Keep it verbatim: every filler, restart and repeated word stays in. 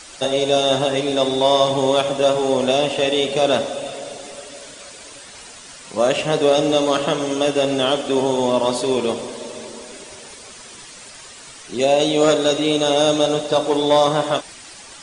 لا إله إلا الله وحده لا شريك له، وأشهد أن محمدًا عبده ورسوله. يا أيها الذين آمنوا اتقوا الله حق